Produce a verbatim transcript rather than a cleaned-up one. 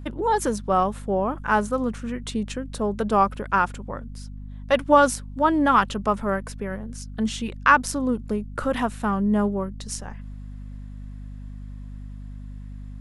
It was as well, for, as the literature teacher told the doctor afterwards, it was one notch above her experience, and she absolutely could have found no word to say.